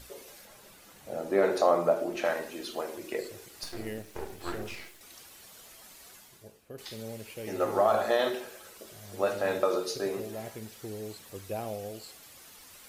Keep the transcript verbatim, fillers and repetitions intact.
Uh, the only time that will change is when we get to here. The bridge. So, first thing I want to show you in the right hand, uh, left hand does its thing. Lapping tools or dowels